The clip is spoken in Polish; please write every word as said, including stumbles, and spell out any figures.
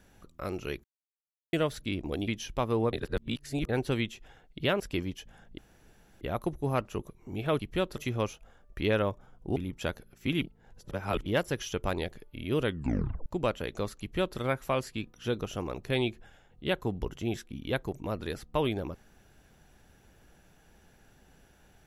Andrzej Mirowski, Moniwicz, Paweł Jancowicz, Janckiewicz, Jakub Kucharczuk, Michał Piotr Cichosz, Piero Lipczak, Filip Strechal, Jacek Szczepaniak, Jurek Kuba Czajkowski, Piotr Rachwalski, Grzegorz Szaman-Kenik, Jakub Burdziński, Jakub Madrias, Paulina Mat